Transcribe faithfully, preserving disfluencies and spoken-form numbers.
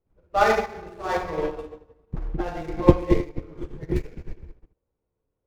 life to the cycle as the approaching crucifixion.